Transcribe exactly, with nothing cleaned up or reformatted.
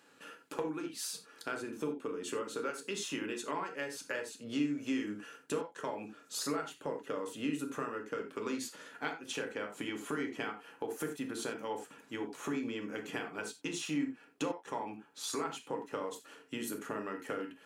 Police, as in thought police, right? So that's issue, and it's issuu dot com slash podcast. Use the promo code police at the checkout for your free account or fifty percent off your premium account. That's issue dot com slash podcast. Use the promo code